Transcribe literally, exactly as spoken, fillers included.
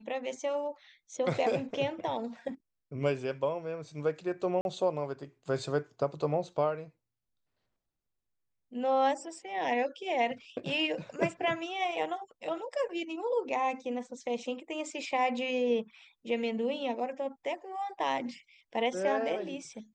pra ver se eu, se eu pego um quentão. Mas é bom mesmo. Você não vai querer tomar um só, não. Vai ter, que- vai, você vai dar pra tomar uns par, hein? Nossa Senhora, eu quero. E, mas pra mim, é- eu, não, eu nunca vi nenhum lugar aqui nessas festinhas que tem esse chá de, de amendoim. Agora eu tô até com vontade. Parece ser uma É, mas delícia.